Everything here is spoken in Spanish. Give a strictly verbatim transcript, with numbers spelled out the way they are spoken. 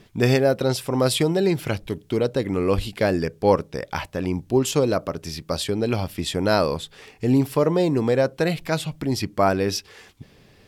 Desde la transformación de la infraestructura tecnológica del deporte hasta el impulso de la participación de los aficionados, el informe enumera tres casos principales